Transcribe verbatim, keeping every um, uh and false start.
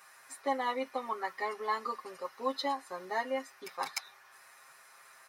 Visten hábito monacal blanco con capucha, sandalias y faja.